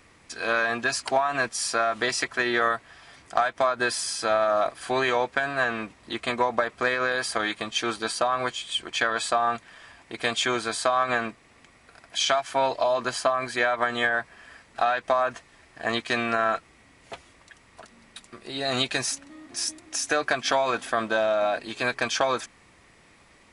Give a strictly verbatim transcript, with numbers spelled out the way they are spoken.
Uh, in disc one, it's uh, basically your iPod is uh, fully open, and you can go by playlist, or you can choose the song, which whichever song. You can choose a song and shuffle all the songs you have on your iPod, and you can uh, yeah, and you can st st still control it from the you can control it